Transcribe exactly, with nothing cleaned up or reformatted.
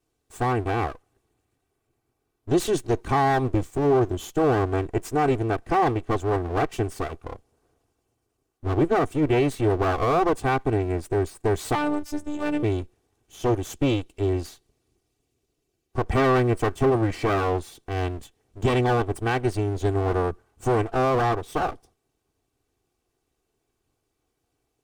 find out. This is the calm before the storm, and it's not even that calm because we're in an election cycle. Now, we've got a few days here where all that's happening is there's, there's silence as the enemy, so to speak, is preparing its artillery shells and getting all of its magazines in order for an all-out assault.